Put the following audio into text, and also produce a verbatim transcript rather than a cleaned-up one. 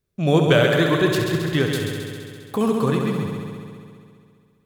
ମୋ ବ୍ୟାଗ୍‌ରେ ଗୋଟେ ଝିଟିପିଟି ଅଛି । କ'ଣ କରିବି ମୁଁ?